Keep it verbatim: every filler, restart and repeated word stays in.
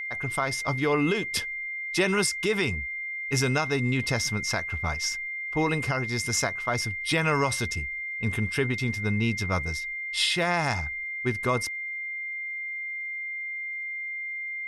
sacrifice of your loot. Generous giving is another New Testament sacrifice. Paul encourages the sacrifice of generosity in contributing to the needs of others. Share with God's